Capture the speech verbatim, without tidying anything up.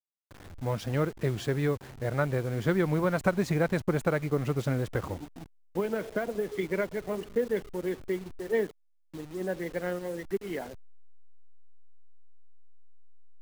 Monseñor Eusebio Hernández. Don Eusebio, muy buenas tardes y gracias por estar aquí con nosotros en El Espejo. Buenas tardes y gracias a ustedes por este interés. Me llena de gran alegría.